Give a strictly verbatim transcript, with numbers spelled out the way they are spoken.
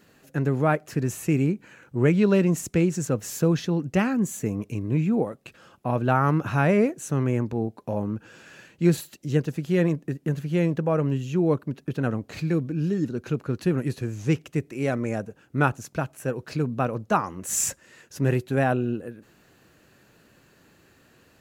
and the Right to the City, Regulating Spaces of Social Dancing in New York av Lam Hae, som är en bok om just gentrifiering, gentrifiering inte bara om New York utan även om klubblivet och klubbkulturen. Just hur viktigt det är med mötesplatser och klubbar och dans som en rituell